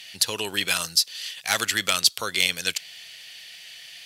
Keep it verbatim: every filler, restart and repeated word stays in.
total rebounds, average rebounds per game, and they're